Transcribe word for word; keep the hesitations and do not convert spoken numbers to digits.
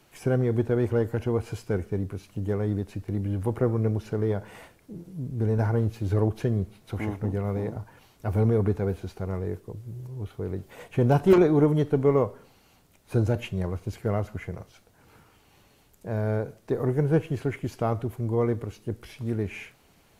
extrémně obětavých lékařů a sester, kteří prostě dělají věci, které by opravdu nemuseli a byli na hranici zhroucení, co všechno dělali a, a velmi obětavě se starali jako o svoje lidi. Čili na téhle úrovni to bylo senzační a vlastně skvělá zkušenost. E, ty organizační složky státu fungovaly prostě příliš